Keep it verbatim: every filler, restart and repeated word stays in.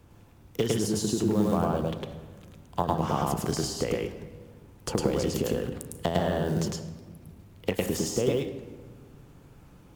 Is this a suitable environment on behalf of the state to raise a kid? And if the state